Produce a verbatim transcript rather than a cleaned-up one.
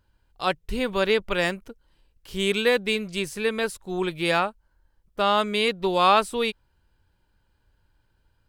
अट्ठें ब'रें परैंत्त खीरले दिन जिसलै में स्कूल गेआ तां में दुआस होई ।